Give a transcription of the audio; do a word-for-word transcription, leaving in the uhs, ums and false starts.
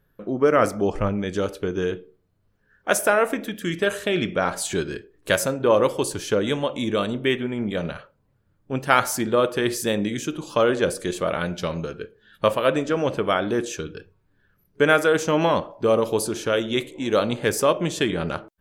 اوبر از بحران نجات بده. از طرفی تو توییتر خیلی بحث شده که اصلا دارا خسروشاهی ما ایرانی بدونیم یا نه. اون تحصیلاتش، زندگیشو تو خارج از کشور انجام داده و فقط اینجا متولد شده. به نظر شما دارا خسروشاهی یک ایرانی حساب میشه یا نه؟